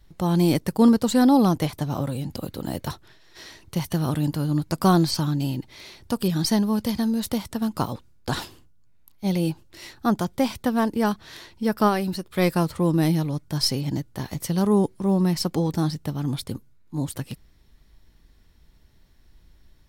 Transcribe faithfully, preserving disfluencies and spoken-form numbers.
Niin, että kun me tosiaan ollaan tehtäväorientoituneita, tehtäväorientoitunutta kansaa, niin tokihan sen voi tehdä myös tehtävän kautta. Eli antaa tehtävän ja jakaa ihmiset breakout-ruumeihin ja luottaa siihen, että, että siellä ru- ruumeissa puhutaan sitten varmasti muustakin.